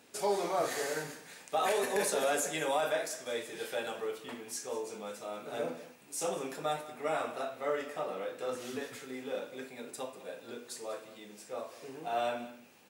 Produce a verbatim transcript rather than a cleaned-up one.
Hold them up, Darren. But also, as you know, I've excavated a fair number of human skulls in my time, and uh-huh. some of them come out of the ground that very colour. It does literally look, looking at the top of it, looks like a human skull. Mm-hmm. um,